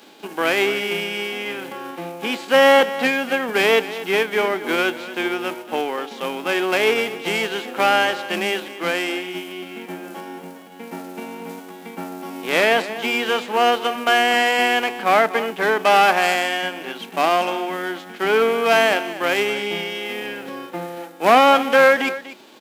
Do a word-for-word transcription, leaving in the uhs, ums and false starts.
brave. He said to the rich, give your goods to the poor. So they laid Jesus Christ in his grave. Yes, Jesus was a man, a carpenter by hand, his followers true and brave. One dirty